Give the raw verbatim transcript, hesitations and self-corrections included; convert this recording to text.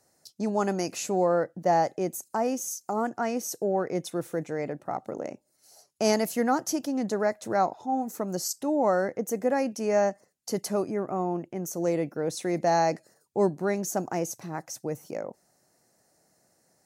you want to make sure that it's ice on ice or it's refrigerated properly. And if you're not taking a direct route home from the store, it's a good idea to tote your own insulated grocery bag or bring some ice packs with you.